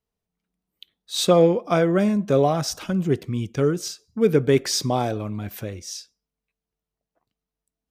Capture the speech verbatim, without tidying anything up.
So I ran the last hundred meters with a big smile on my face.